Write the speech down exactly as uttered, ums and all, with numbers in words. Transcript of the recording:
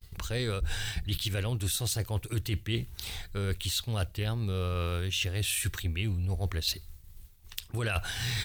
près euh, l'équivalent de cent cinquante E T P euh, qui seront à terme, euh, je dirais, supprimés ou non remplacés. Voilà.